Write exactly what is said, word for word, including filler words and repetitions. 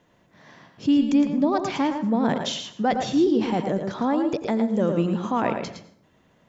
He did not have much, but he had a kind and loving heart.